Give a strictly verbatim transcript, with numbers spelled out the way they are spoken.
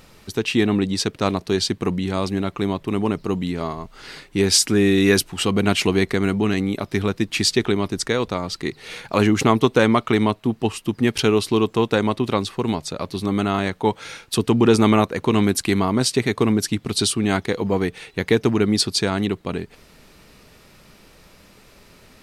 Stačí jenom lidí se ptát na to, jestli probíhá změna klimatu nebo neprobíhá, jestli je způsobena člověkem nebo není a tyhle ty čistě klimatické otázky. Ale že už nám to téma klimatu postupně přerostlo do toho tématu transformace a to znamená, jako, co to bude znamenat ekonomicky. Máme z těch ekonomických procesů nějaké obavy, jaké to bude mít sociální dopady.